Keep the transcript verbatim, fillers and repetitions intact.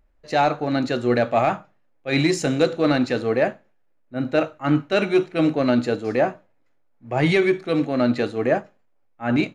चार कोनांच्या जोड्या पहा. पहिली संगत कोनांच्या जोड्या, नंतर आंतर व्युत्क्रम कोनांच्या जोड्या, बाह्य व्युत्क्रम कोनांच्या जोड्या आणि